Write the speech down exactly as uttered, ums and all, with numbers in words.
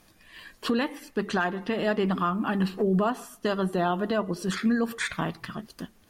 Zuletzt bekleidete er den Rang eines Obersts der Reserve der russischen Luftstreitkräfte.